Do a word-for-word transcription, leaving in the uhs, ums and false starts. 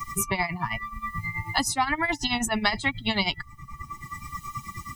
Fahrenheit. Astronomers use a metric unit